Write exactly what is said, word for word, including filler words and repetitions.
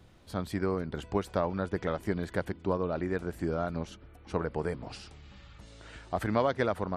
han sido en respuesta a unas declaraciones que ha efectuado la líder de Ciudadanos sobre Podemos. Afirmaba que la formación